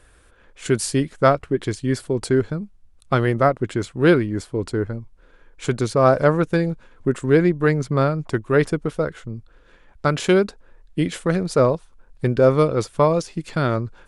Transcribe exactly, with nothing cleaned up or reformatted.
should seek that which is useful to him, I mean that which is really useful to him, should desire everything which really brings man to greater perfection, and should, each for himself, endeavour as far as he can